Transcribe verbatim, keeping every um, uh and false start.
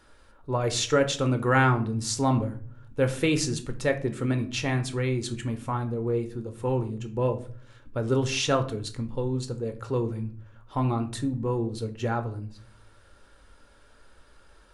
lie stretched on the ground in slumber, their faces protected from any chance rays which may find their way through the foliage above by little shelters composed of their clothing hung on two bows or javelins.